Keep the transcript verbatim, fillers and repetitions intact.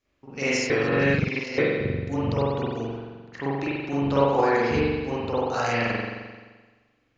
u s r punto t u, rupi punto org punto a r